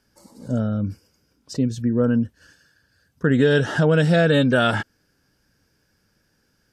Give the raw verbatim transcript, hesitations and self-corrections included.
Um, seems to be running pretty good. I went ahead and uh,